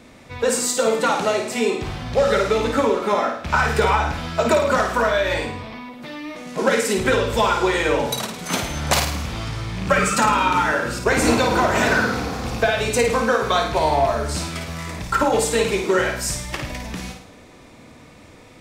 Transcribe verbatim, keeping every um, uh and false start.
This is Stovetop nineteen. We're gonna build a cooler cart. I've got a go-kart frame, a racing billet flywheel, race tires, racing go-kart header, fatty taper dirt bike bars, cool stinking grips,